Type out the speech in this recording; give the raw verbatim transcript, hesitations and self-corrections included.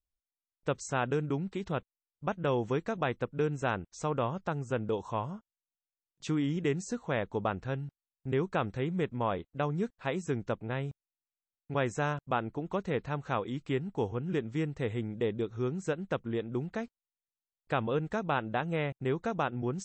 Tập xà đơn đúng kỹ thuật. Bắt đầu với các bài tập đơn giản, sau đó tăng dần độ khó. Chú ý đến sức khỏe của bản thân. Nếu cảm thấy mệt mỏi, đau nhức, hãy dừng tập ngay. Ngoài ra, bạn cũng có thể tham khảo ý kiến của huấn luyện viên thể hình để được hướng dẫn tập luyện đúng cách. Cảm ơn các bạn đã nghe, nếu các bạn muốn